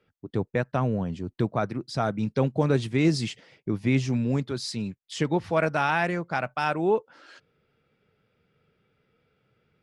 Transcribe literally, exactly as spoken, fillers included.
O teu pé tá onde? O teu quadril, sabe? Então, quando às vezes eu vejo muito assim, chegou fora da área, o cara parou...